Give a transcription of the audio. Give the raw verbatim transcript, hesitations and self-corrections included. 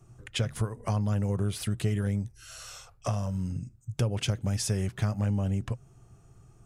check for online orders through catering, um, double check my safe, count my money, put